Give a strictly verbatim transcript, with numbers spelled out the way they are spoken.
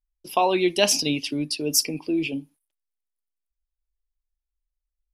follow your destiny through to its conclusion.